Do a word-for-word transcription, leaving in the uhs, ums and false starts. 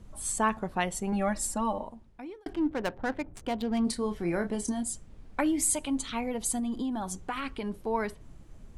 sacrificing your soul. Are you looking for the perfect scheduling tool for your business? Are you sick and tired of sending emails back and forth,